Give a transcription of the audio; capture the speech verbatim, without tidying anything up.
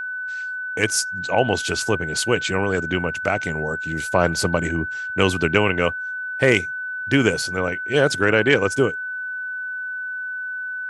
it's almost just flipping a switch. You don't really have to do much back-end work. You just find somebody who knows what they're doing and go, hey, do this. And they're like, yeah, that's a great idea. Let's do it.